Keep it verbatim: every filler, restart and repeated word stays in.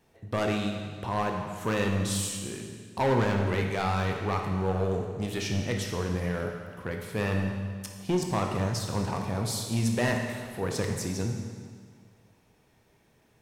buddy, pod, friend, all-around great guy, rock and roll musician extraordinaire, Craig Finn. His podcast, On Talk House, is back for a second season.